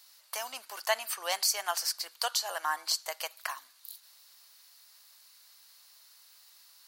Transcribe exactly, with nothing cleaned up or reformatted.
Té una important influència en els escriptors alemanys d'aquest camp.